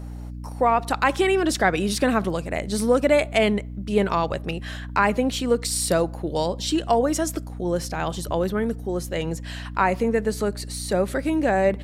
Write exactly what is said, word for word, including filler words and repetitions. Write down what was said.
crop top. I can't even describe it. You're just gonna have to look at it. Just look at it and be in awe with me. I think she looks so cool. She always has the coolest style. She's always wearing the coolest things. I think that this looks so freaking good.